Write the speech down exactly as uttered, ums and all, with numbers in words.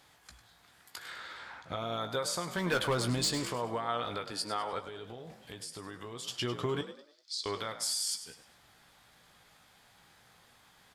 Uh, there's something that was missing for a while and that is now available. It's the reverse geocoding. So that's